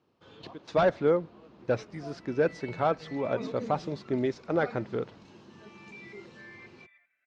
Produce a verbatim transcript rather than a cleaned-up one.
Ich bezweifle, dass dieses Gesetz in Karlsruhe als verfassungsgemäß anerkannt wird.